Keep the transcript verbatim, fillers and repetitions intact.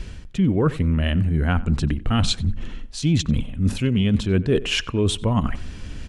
Two working men, who happened to be passing, seized me and threw me into a ditch close by.